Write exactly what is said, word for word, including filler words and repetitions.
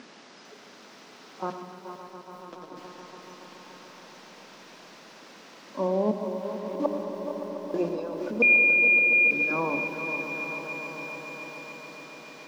어. 그러네요. 그거 네요.